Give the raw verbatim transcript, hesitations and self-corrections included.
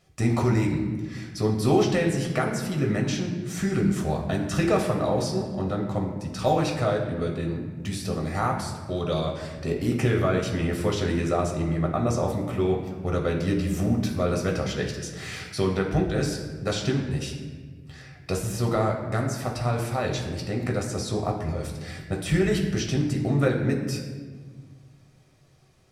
den Kollegen. So und so stellen sich ganz viele Menschen Fühlen vor. Ein Trigger von außen und dann kommt die Traurigkeit über den düsteren Herbst oder der Ekel, weil ich mir hier vorstelle, hier saß eben jemand anders auf dem Klo oder bei dir die Wut, weil das Wetter schlecht ist. So und der Punkt ist, das stimmt nicht. Das ist sogar ganz fatal falsch, wenn ich denke, dass das so abläuft. Natürlich bestimmt die Umwelt mit